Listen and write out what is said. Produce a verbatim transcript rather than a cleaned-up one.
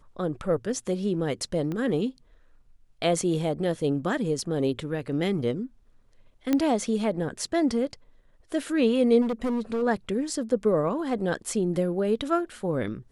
on purpose that he might spend money, as he had nothing but his money to recommend him, and as he had not spent it, the free and independent electors of the borough had not seen their way to vote for him.